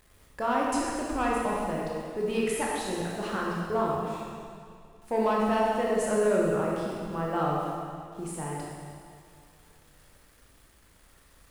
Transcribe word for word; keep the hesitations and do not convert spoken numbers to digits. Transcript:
Guy took the prize offered, with the exception of the hand of Blanche. For my fair Phyllis alone I keep my love, he said.